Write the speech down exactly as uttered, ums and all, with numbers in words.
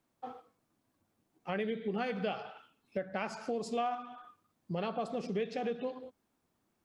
आणि मी पुन्हा एकदा या टास्क फोर्सला मनापासून शुभेच्छा देतो.